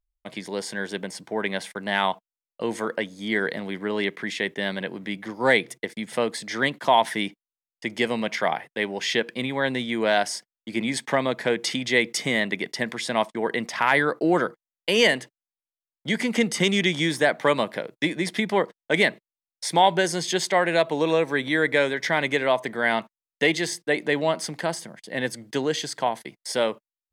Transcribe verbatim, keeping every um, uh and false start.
Monkeys listeners have been supporting us for now over a year, and we really appreciate them. And it would be great if you folks drink coffee to give them a try. They will ship anywhere in the U S. You can use promo code T J ten to get ten percent off your entire order. And you can continue to use that promo code. These people are, again, small business, just started up a little over a year ago. They're trying to get it off the ground. They just, they, they want some customers, and it's delicious coffee. So